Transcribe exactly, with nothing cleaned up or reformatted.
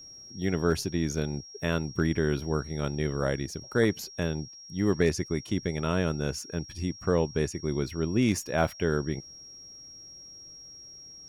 universities and, and breeders working on new varieties of grapes. And you were basically keeping an eye on this, and Petite Pearl basically was released after being